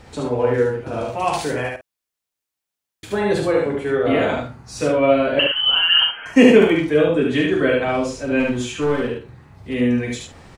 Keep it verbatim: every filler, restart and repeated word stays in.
some of what your uh, Foster had. Explain this way what your uh, yeah. So uh, we built a gingerbread house and then destroyed it in.